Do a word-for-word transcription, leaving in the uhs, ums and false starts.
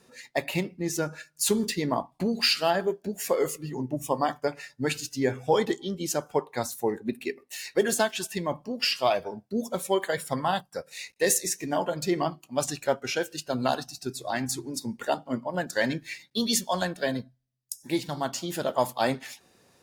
Erkenntnisse zum Thema Buchschreibe, Buchveröffentlichung und Buchvermarkter möchte ich dir heute in dieser Podcast-Folge mitgeben. Wenn du sagst, das Thema Buchschreibe und Buch erfolgreich vermarkte, das ist genau dein Thema, was dich gerade beschäftigt, dann lade ich dich dazu ein zu unserem brandneuen Online-Training. In diesem Online-Training gehe ich nochmal tiefer darauf ein,